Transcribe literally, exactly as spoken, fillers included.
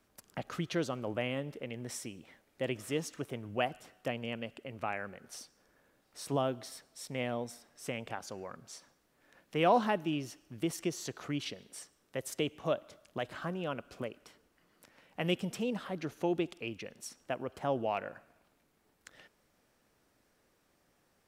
at creatures on the land and in the sea that exist within wet, dynamic environments. Slugs, snails, sandcastle worms. They all had these viscous secretions that stay put, like honey on a plate. And they contain hydrophobic agents that repel water.